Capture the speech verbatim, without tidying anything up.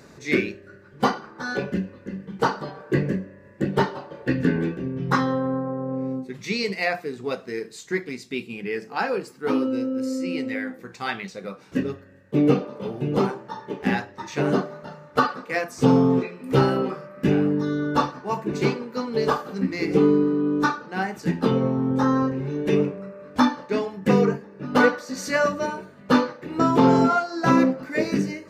G. So G and F is what the, strictly speaking, it is. I always throw the, the C in there for timing. So I go, look over at the child, cat sunflower now, walking jingle in the midnight sun. Don't go to Gypsy Silver, come on like crazy.